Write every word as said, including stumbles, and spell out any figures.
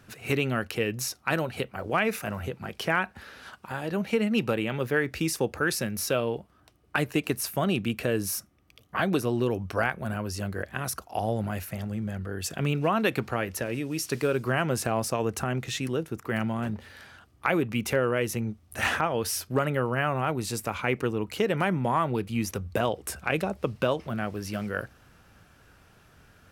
hitting our kids. I don't hit my wife. I don't hit my cat. I don't hit anybody. I'm a very peaceful person. So I think it's funny because I was a little brat when I was younger. Ask all of my family members. I mean, Rhonda could probably tell you, we used to go to Grandma's house all the time because she lived with Grandma, and I would be terrorizing the house, running around. I was just a hyper little kid, and my mom would use the belt. I got the belt when I was younger.